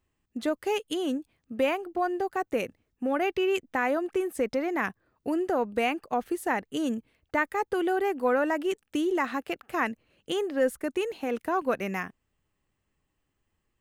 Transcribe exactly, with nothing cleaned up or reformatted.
ᱡᱚᱠᱷᱮᱡ ᱤᱧ ᱵᱮᱝᱠ ᱵᱚᱱᱫᱚ ᱠᱟᱛᱮᱫ ᱢᱚᱬᱮ ᱴᱤᱲᱤᱡ ᱛᱟᱭᱚᱢ ᱛᱮᱧ ᱥᱮᱴᱮᱨᱮᱱᱟ ᱩᱱᱫᱚ ᱵᱮᱝᱠ ᱚᱯᱷᱤᱥᱟᱨ ᱤᱧ ᱴᱟᱠᱟ ᱛᱩᱞᱟᱹᱣ ᱨᱮ ᱜᱚᱲᱚ ᱞᱟᱹᱜᱤᱫ ᱛᱤᱭ ᱞᱟᱦᱟ ᱠᱮᱫ ᱠᱷᱟᱱ ᱤᱧ ᱨᱟᱹᱥᱠᱟᱹ ᱛᱤᱧ ᱦᱮᱞᱠᱟᱣ ᱜᱚᱫ ᱮᱱᱟ ᱾